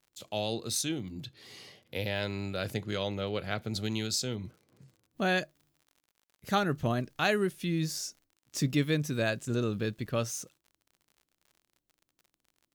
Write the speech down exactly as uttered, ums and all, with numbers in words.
It's all assumed. And I think we all know what happens when you assume. Well, counterpoint, I refuse to give into that a little bit because